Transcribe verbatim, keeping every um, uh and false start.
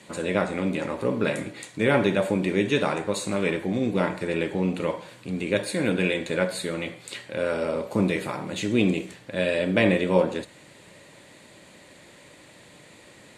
dei casi non diano problemi, derivanti da fonti vegetali possono avere comunque anche delle controindicazioni o delle interazioni eh, con dei farmaci, quindi eh, è bene rivolgersi